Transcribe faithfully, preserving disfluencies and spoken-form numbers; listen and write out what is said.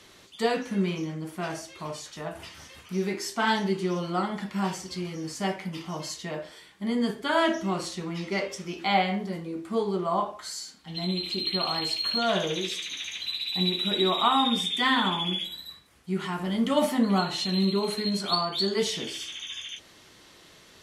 dopamine in the first posture. You've expanded your lung capacity in the second posture. And in the third posture, when you get to the end and you pull the locks, and then you keep your eyes closed, and you put your arms down, you have an endorphin rush, and endorphins are delicious.